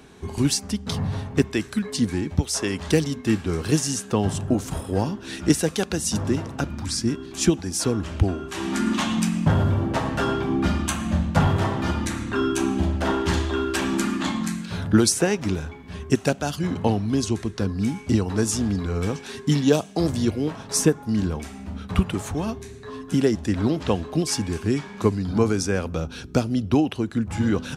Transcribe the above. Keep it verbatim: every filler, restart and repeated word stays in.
rustique était cultivé pour ses qualités de résistance au froid et sa capacité à pousser sur des sols pauvres. Le seigle est apparu en Mésopotamie et en Asie mineure il y a environ sept mille ans. Toutefois, il a été longtemps considéré comme une mauvaise herbe parmi d'autres cultures,